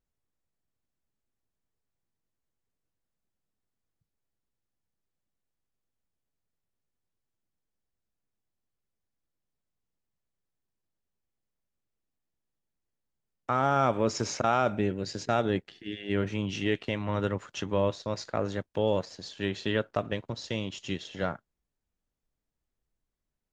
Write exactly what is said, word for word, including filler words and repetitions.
Ah, você sabe, você sabe que hoje em dia quem manda no futebol são as casas de apostas. Você você já tá bem consciente disso já.